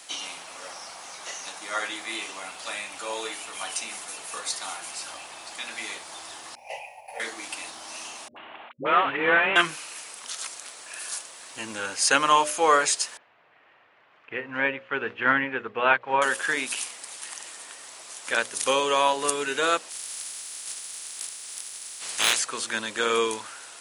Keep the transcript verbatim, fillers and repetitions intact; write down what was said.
at the R D V when I'm playing goalie for my team for the first time. So it's going to be a great weekend. Well, here I am in the Seminole Forest, getting ready for the journey to the Blackwater Creek. Got the boat all loaded up. Bicycle's gonna go